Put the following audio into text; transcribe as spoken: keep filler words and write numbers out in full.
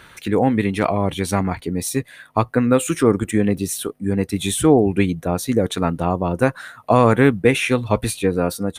Etkili on birinci Ağır Ceza Mahkemesi hakkında suç örgütü yöneticisi, yöneticisi olduğu iddiasıyla açılan davada Ağar'ı beş yıl hapis cezasına